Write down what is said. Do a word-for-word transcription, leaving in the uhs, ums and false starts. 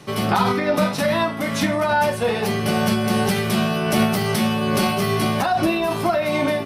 I feel my temperature rising.